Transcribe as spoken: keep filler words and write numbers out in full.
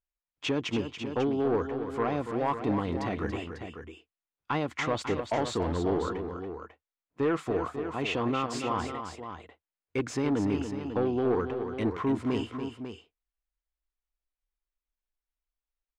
Judge me, O Lord, for I have walked in my integrity. I have trusted also in the Lord. Therefore I shall not slide. Examine me, O Lord, and prove me.